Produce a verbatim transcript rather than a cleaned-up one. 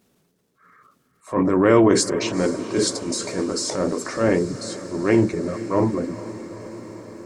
From the railway station at a distance came the sound of trains, ringing and rumbling.